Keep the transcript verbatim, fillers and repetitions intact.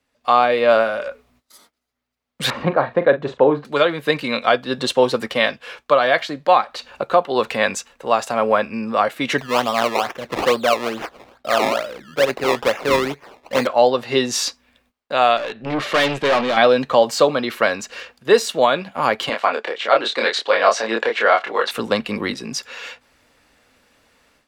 I uh, I think I think I disposed without even thinking. I did dispose of the can, but I actually bought a couple of cans the last time I went, and I featured one on our last episode that was uh, dedicated to Harry and all of his uh, new friends there on the island called So Many Friends. This one, oh, I can't find the picture. I'm just going to explain. I'll send you the picture afterwards for linking reasons.